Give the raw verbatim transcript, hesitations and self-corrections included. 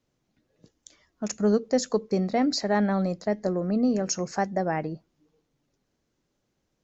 Els productes que obtindrem seran el nitrat d'alumini i el sulfat de bari.